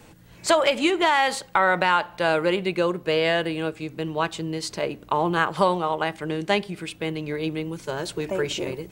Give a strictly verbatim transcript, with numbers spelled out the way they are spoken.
So if you guys are about uh, ready to go to bed, you know, if you've been watching this tape all night long, all afternoon, thank you for spending your evening with us. We thank appreciate you. it.